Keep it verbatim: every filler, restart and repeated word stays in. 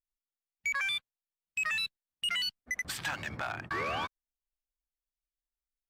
Standing by.